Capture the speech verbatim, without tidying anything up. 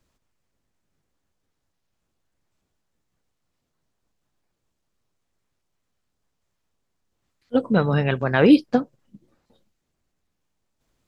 Lo comemos en el Buenavista.